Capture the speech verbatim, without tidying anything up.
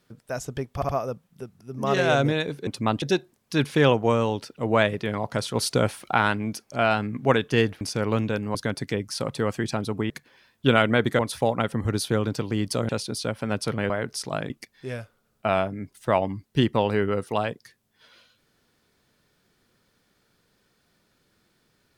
that's a big part of the the, the money. Yeah, I mean, it, into Manchester, it did, did feel a world away doing orchestral stuff, and um, what it did to London was going to gigs sort of two or three times a week. You know, maybe go once a fortnight from Huddersfield into Leeds or Manchester and stuff, and then suddenly it's like, yeah, um, from people who have like.